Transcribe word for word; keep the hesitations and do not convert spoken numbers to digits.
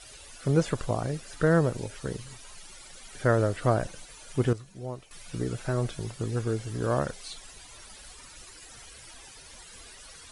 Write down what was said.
From this reply, experiment will free, if e'er thou try it, which is wont to be the fountain to the rivers of your arts.